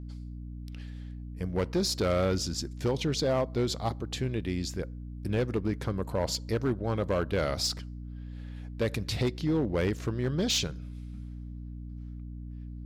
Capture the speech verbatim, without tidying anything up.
And what this does is it filters out those opportunities that inevitably come across every one of our desks that can take you away from your mission.